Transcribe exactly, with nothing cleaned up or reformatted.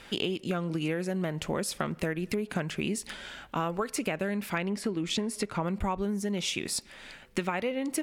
Eight young leaders and mentors from thirty-three countries uh, work together in finding solutions to common problems and issues. Divided into